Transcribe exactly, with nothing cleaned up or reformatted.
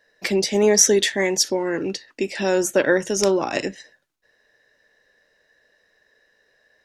continuously transformed because the earth is alive.